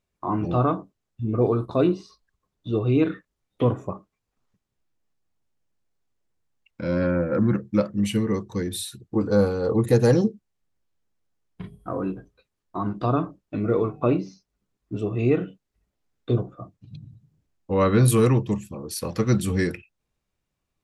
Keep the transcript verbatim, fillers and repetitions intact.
مم. عنترة، امرؤ القيس، زهير، طرفة. آه أمر... لا مش امرؤ كويس، قول آه قول كده تاني. أقول لك: عنترة، امرؤ القيس، زهير، طرفة. هو بين زهير وطرفة، بس أعتقد زهير.